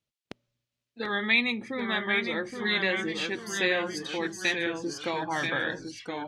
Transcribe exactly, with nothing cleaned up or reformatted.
The remaining crew members are freed as the ship sails towards San Francisco Harbor.